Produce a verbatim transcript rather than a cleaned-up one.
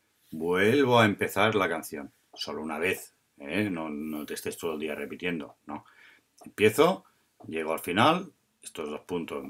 Vuelvo a empezar la canción. Solo una vez, ¿eh? No, no te estés todo el día repitiendo, no. Empiezo, llego al final, estos dos puntos